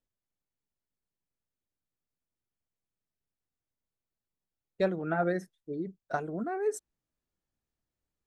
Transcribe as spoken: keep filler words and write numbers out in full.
Que alguna vez fui, alguna vez